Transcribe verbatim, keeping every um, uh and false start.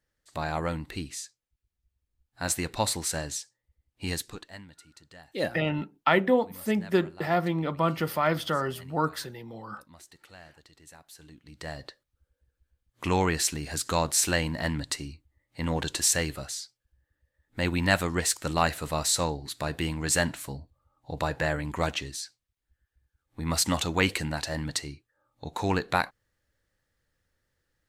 by our own peace. As the apostle says, he has put enmity to death. Yeah. And I don't think that having a bunch of five stars works anymore. That must declare that it is absolutely dead. Gloriously has God slain enmity in order to save us. May we never risk the life of our souls by being resentful or by bearing grudges. We must not awaken that enmity or call it back